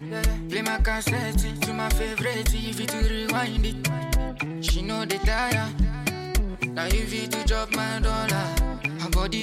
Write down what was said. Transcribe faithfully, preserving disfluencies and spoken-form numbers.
Yeah, play my cassette to my favorite. If you to rewind it, she know the tire. Now if you to drop my dollar, her body.